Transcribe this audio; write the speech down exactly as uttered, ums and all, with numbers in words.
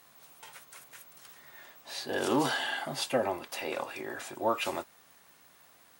So I'll start on the tail here. If it works on the